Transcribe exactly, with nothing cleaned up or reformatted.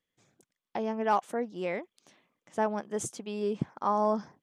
a young adult for a year because I want this to be all